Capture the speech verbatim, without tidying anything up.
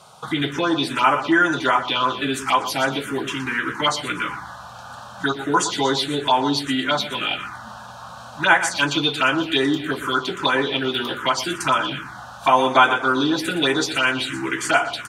Parking deploy does not appear in the drop-down. It is outside the fourteen-day request window. Your course choice will always be Esplanade. Next, enter the time of day you prefer to play under the requested time, followed by the earliest and latest times you would accept.